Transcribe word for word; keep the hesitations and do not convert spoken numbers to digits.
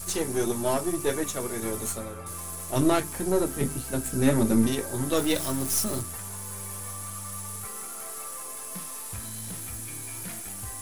çeviriyordu. Mavi bir deve çeviriyordu sanırım. Onun hakkında da pek bir şey hatırlayamadım. Bir, onu da bir anlatsana.